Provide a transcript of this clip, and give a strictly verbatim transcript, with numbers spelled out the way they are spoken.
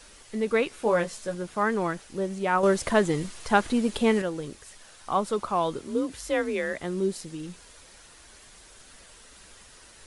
In the great forests of the far north lives Yowler's cousin, Tufty the Canada lynx, also called Loup Cervier and Lucivee.